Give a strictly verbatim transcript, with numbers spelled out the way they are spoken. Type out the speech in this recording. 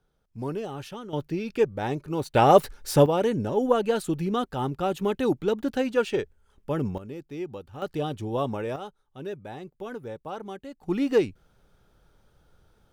મને આશા નહોતી કે બેંકનો સ્ટાફ સવારે નવ વાગ્યા સુધીમાં કામકાજ માટે ઉપલબ્ધ થઈ જશે, પણ મને તે બધા ત્યાં જોવા મળ્યા અને બેંક પણ વેપાર માટે ખુલી ગઈ.